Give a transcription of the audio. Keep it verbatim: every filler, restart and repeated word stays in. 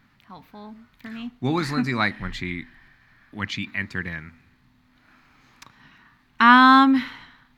helpful for me. What was Lindsay like when she when she entered in? Um,